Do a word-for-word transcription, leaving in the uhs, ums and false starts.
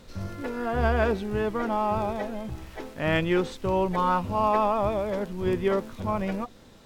Yes, River Nile, and you stole my heart with your cunning